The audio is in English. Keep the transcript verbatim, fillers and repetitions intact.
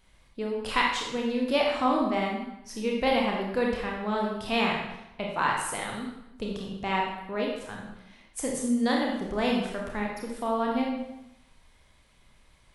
You'll catch it when you get home then, so you'd better have a good time while you can, advised Sam, thinking Bab great fun, since none of the blame for pranks would fall on him.